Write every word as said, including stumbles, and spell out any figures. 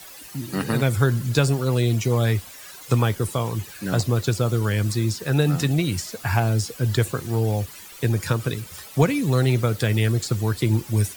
mm-hmm. and I've heard doesn't really enjoy the microphone no. as much as other Ramseys. And then no. Denise has a different role in the company. What are you learning about dynamics of working with